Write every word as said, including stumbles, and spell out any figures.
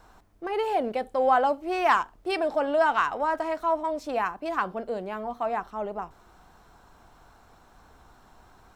ไม่ได้เห็นแก่ตัวแล้วพี่อ่ะพี่เป็นคนเลือกอ่ะว่าจะให้เข้าห้องเชียร์พี่ถามคนอื่นยังว่าเขาอยากเข้าหรือเปล่า